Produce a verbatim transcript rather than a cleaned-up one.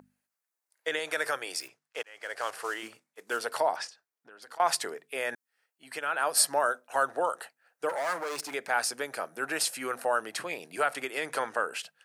It ain't going to come easy. It ain't going to come free. It, there's a cost. There's a cost to it. And you cannot outsmart hard work. There are ways to get passive income. They're just few and far in between. You have to get income first.